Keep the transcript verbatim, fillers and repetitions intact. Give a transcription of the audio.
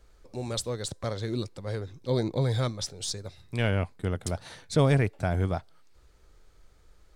mun mielestä oikeasti pärjäsin yllättävän hyvin. Olin, olin hämmästynyt siitä. Joo, joo, kyllä, kyllä. Se on erittäin hyvä.